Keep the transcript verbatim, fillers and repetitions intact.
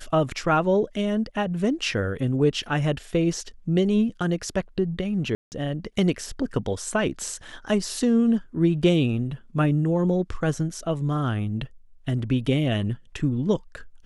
of travel and adventure in which I had faced many unexpected dangers and inexplicable sights, I soon regained my normal presence of mind and began to look